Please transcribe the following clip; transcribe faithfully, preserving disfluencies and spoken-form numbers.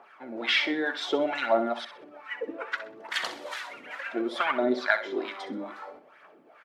We shared so many laughs. It was so nice, actually, to